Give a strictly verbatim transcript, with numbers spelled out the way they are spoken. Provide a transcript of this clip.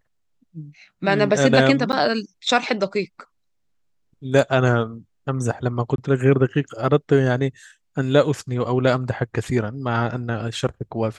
ما انا بسيب لك انت انا بقى الشرح الدقيق. لا، انا امزح لما قلت لك غير دقيق، اردت يعني ان لا اثني او لا امدحك كثيرا، مع ان شرحك وافي.